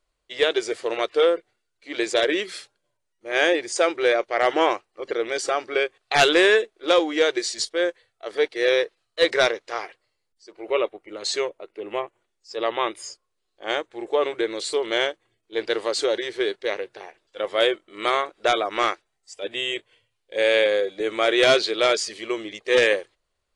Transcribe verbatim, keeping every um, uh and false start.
Il y a des informateurs qui les arrivent, mais il semble apparemment, notre armée semble aller là où il y a des suspects avec un, un grand retard. C'est pourquoi la population actuellement se lamente. Hein? Pourquoi nous dénonçons, mais l'intervention arrive un peu en retard. Travailler main dans la main, c'est-à-dire euh, les mariages là civilo-militaires.